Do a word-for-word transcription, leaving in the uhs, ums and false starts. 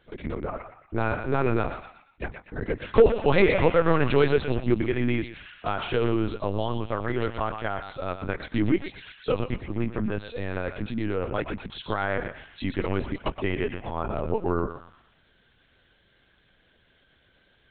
Like, no, no, no, no, no, no. Yeah, very good. Cool. Well, hey, I hope everyone enjoys this. You'll be getting these uh, shows along with our regular podcasts uh, for the next few weeks. So I hope you can glean from this and uh, continue to like and subscribe so you can always be updated on uh, what we're